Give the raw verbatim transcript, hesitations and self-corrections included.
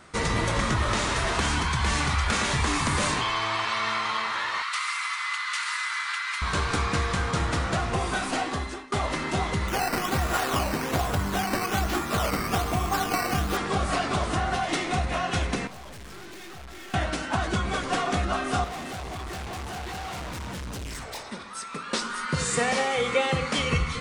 사나이가